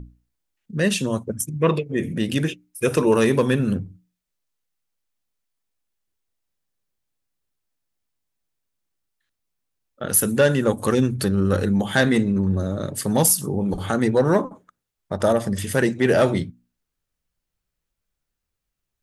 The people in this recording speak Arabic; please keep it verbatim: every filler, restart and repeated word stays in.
ماشي، ما هو التمثيل برضه بي- بيجيب الشخصيات القريبة منه. صدقني لو قارنت ال- المحامي الم- في مصر والمحامي بره، هتعرف ان في فرق كبير قوي.